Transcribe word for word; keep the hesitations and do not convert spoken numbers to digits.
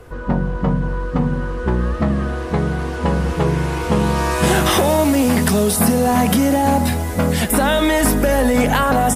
Hold me close till I get up. Time is barely on our